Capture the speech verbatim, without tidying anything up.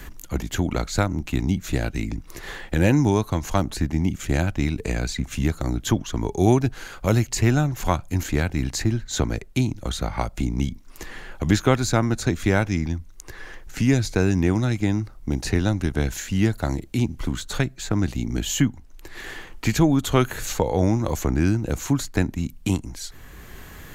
og de to lagt sammen giver ni fjerdedele. En anden måde at komme frem til de ni fjerdedele er at sige fire gange to, som er otte, og lægge tælleren fra en fjerdedel til, som er en, og så har vi ni. Og vi skal gøre det samme med tre fjerdedele. fire er stadig nævner igen, men tælleren vil være fire gange en plus tre, som er lig med syv. De to udtryk for oven og for neden er fuldstændig ens.